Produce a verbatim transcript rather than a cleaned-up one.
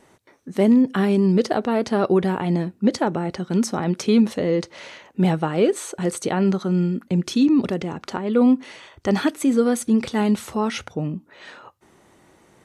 Wenn ein Mitarbeiter oder eine Mitarbeiterin zu einem Themenfeld mehr weiß als die anderen im Team oder der Abteilung, dann hat sie sowas wie einen kleinen Vorsprung.